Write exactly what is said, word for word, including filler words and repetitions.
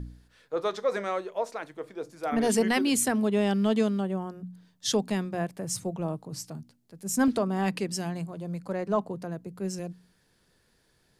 Tehát csak azért, mert hogy azt látjuk a Fidesz tizenhárom... Mert ezért nem hiszem, hogy olyan nagyon-nagyon sok embert ez foglalkoztat. Tehát ezt nem tudom elképzelni, hogy amikor egy lakótelepi közért